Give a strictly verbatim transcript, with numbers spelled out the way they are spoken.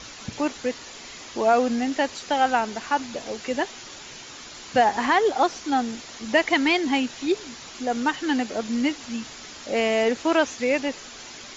كوربريت او ان انت تشتغل عند حد او كده. فهل اصلا ده كمان هيفيد لما احنا نبقى بندي فرص ريادة